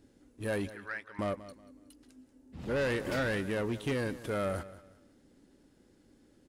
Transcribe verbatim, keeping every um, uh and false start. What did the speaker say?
Yeah, you can rank them up. Alright, alright, yeah, we can't, uh...